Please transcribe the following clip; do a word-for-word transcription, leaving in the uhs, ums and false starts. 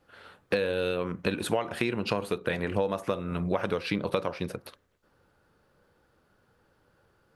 آه، الاسبوع الاخير من شهر ستة، يعني اللي هو مثلا واحد وعشرين او تلاتة وعشرين ستة.